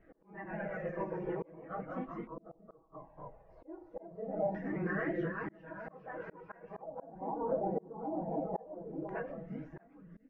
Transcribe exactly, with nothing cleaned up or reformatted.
Plumage.